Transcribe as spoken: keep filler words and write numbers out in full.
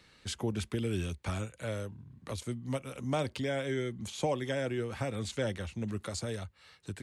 skådespeleriet, Per. Eh, alltså för märkliga är ju, saliga är ju herrens vägar, som de brukar säga. Så